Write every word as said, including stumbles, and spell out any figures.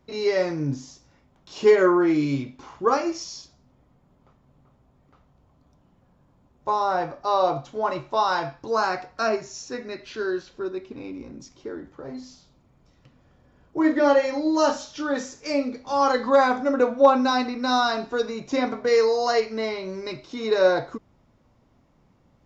Indians, Carey Price. five of twenty-five, Black Ice signatures for the Canadians, Carey Price. We've got a lustrous ink autograph, number to one ninety-nine for the Tampa Bay Lightning, Nikita